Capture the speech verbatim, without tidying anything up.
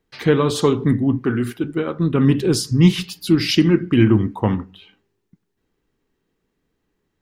Keller sollten gut belüftet werden, damit es nicht zu Schimmelbildung kommt.